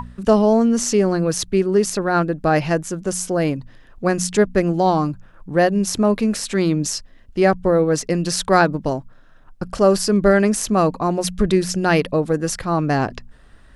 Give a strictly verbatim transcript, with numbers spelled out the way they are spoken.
The hole in the ceiling was speedily surrounded by heads of the slain, whence dripping long, red and smoking streams. The uproar was indescribable. A close and burning smoke almost produced night over this combat.